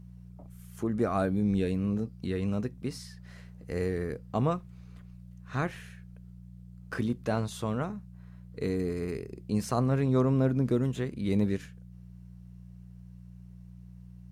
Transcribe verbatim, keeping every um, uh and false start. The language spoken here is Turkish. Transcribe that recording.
full bir albüm yayınladık, yayınladık biz. Ee, ama her klipten sonra e, insanların yorumlarını görünce yeni bir